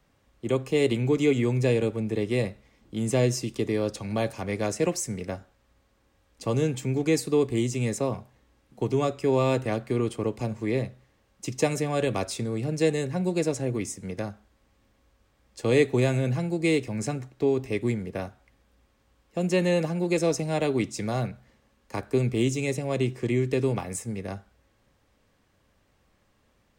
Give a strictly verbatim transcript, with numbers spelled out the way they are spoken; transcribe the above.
이렇게 링고디오 이용자 여러분들에게 인사할 수 있게 되어 정말 감회가 새롭습니다. 저는 중국의 수도 베이징에서 고등학교와 대학교를 졸업한 후에 직장 생활을 마친 후 현재는 한국에서 살고 있습니다. 저의 고향은 한국의 경상북도 대구입니다. 현재는 한국에서 생활하고 있지만 가끔 베이징의 생활이 그리울 때도 많습니다.